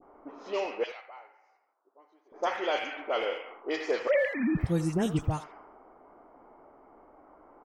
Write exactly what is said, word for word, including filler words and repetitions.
poussions vers la base. Je pense que c'est ça qu'il a dit tout à l'heure. Et c'est vrai. Président du parc.